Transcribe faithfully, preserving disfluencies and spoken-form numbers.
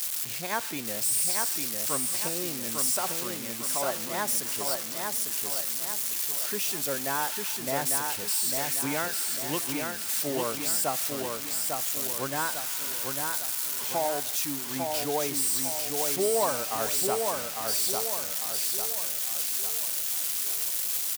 happiness, happiness from pain and from suffering, and we call it masochism. Christians are not masochists. We aren't looking for suffering. We're not. We're not called to rejoice for our suffering.